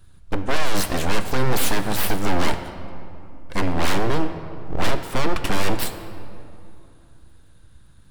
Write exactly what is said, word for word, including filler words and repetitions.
The breeze is ruffling the surface of the lake, and rounding white-foamed currents